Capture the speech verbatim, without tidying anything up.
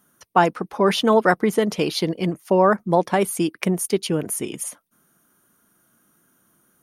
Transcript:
by proportional representation in four multi-seat constituencies.